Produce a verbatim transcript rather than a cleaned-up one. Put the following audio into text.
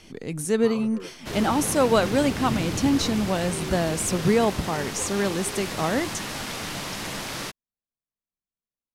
exhibiting. And also what really caught my attention was the surreal part, surrealistic art.